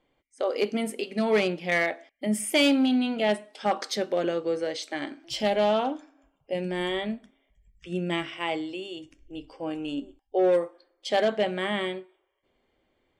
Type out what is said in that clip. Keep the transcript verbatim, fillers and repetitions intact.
So it means ignoring her. And same meaning as تاقچه بالا گذاشتن. چرا به من بی‌محلی میکنی؟ Or چرا به من